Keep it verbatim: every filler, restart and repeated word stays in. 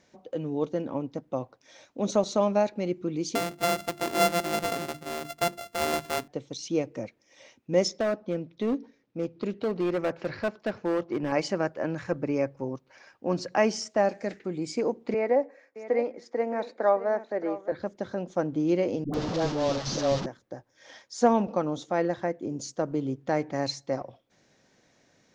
in Norden aan te pak. Ons sal saamwerk met die polisie om te verseker. Misdaad neem toe met troeteldiere wat vergiftig word en huise wat ingebreek word. Ons eis sterker polisieoptrede, streng, strenger strawe vir die vergiftiging van diere en besigtigte. Saam kan ons veiligheid en stabiliteit herstel.